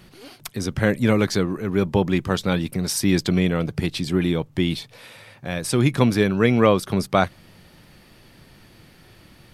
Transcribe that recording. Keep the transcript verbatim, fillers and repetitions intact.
is a parent, you know, looks a, a real bubbly personality. You can see his demeanour on the pitch. He's really upbeat. Uh, so he comes in. Ringrose comes back